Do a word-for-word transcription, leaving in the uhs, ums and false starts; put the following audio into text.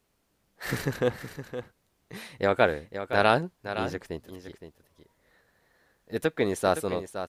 え、わかるならん飲食店行った時。え、特にさ、その、